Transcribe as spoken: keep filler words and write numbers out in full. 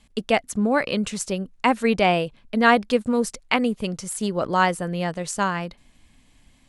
It gets more interesting every day, and I'd give most anything to see what lies on the other side.